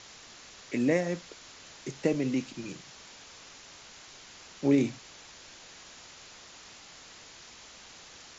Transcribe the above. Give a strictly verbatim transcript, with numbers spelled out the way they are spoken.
اللاعب الثامن ليك مين وليه؟